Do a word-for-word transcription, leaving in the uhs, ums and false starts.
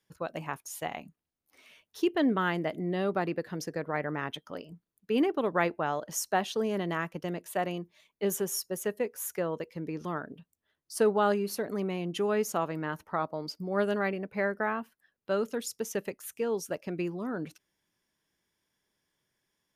with what they have to say. Keep in mind that nobody becomes a good writer magically. Being able to write well, especially in an academic setting, is a specific skill that can be learned. So while you certainly may enjoy solving math problems more than writing a paragraph, both are specific skills that can be learned